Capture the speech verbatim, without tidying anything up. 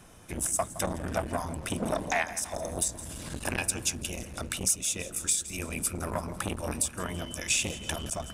You fucked over the wrong people, assholes. And that's what you get, a piece of shit for stealing from the wrong people and screwing up their shit, dumb fuck.